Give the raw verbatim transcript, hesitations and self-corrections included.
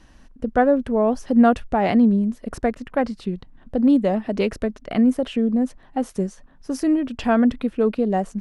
The brother of dwarfs had not by any means expected gratitude, but neither had he expected any such rudeness as this, so soon he determined to give Loki a lesson.